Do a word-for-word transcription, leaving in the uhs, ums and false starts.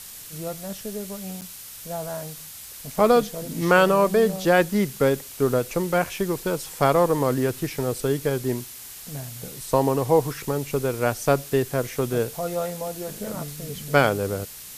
زیاد نشده با این روند؟ حالا منابع جدید باید دولت، چون بخشی گفته از فرار مالیاتی شناسایی کردیم، بله. سامانه ها هوشمند شده، رصد بهتر شده، پایه‌های مالیاتی هم افزایش پیدا. بله بله